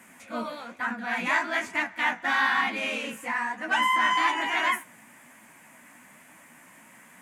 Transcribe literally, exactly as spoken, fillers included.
Там два яблочка катались, два сахарных раз.